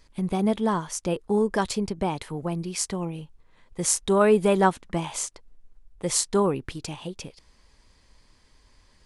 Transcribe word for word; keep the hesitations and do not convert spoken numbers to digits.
And then at last they all got into bed for Wendy's story, the story they loved best, the story Peter hated.